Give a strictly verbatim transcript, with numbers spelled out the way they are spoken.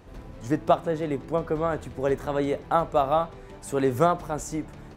Je vais te partager les points communs et tu pourras les travailler un par un sur les vingt principes